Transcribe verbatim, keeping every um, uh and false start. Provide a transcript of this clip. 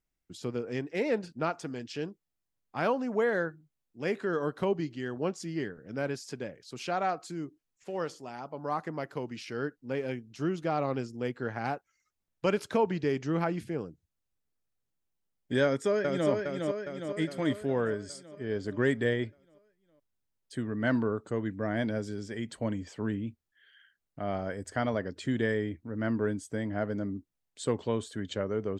So the and and not to mention, I only wear Laker or Kobe gear once a year, and that is today. So shout out to Forest Lab. I'm rocking my Kobe shirt. Uh, Drew's got on his Laker hat, but it's Kobe Day. Drew, how you feeling? Yeah, it's a you know you know you know eight twenty-four is is a great day to remember Kobe Bryant, as is eight twenty-three. Uh, it's kind of like a two day remembrance thing, having them so close to each other. Those